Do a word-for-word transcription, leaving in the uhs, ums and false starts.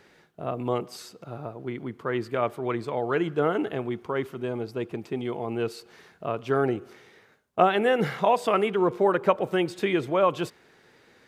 uh, months. Uh, we, we praise God for what He's already done, and we pray for them as they continue on this uh, journey. Uh, and then also I need to report a couple things to you as well. Just